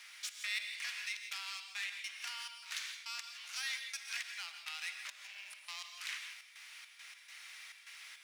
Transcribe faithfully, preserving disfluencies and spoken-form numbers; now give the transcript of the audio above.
Ik ken die naam, mijn die naam, hij betrekt naar waar ik kom.